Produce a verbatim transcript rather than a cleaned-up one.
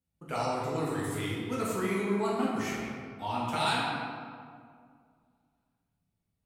dollar delivery fee with a free Uber One membership. On time,